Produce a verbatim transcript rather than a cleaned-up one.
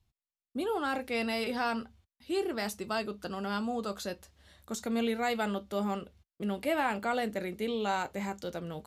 minun arkeen ei ihan hirveästi vaikuttanut nämä muutokset, koska mä olin raivannut tuohon minun kevään kalenterin tilaa tehdä tuota minun